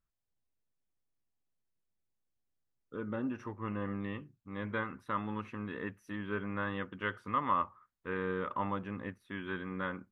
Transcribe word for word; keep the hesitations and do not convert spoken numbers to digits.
E, Bence çok önemli. Neden? Sen bunu şimdi Etsy üzerinden yapacaksın ama e, amacın Etsy üzerinden